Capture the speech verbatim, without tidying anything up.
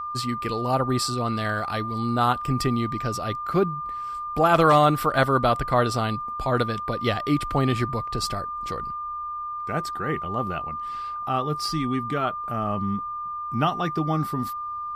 You get a lot of Reese's on there. I will not continue because I could blather on forever about the car design part of it. But yeah, H-Point is your book to start, Jordan. That's great. I love that one. Uh, let's see. We've got um, Not Like the One from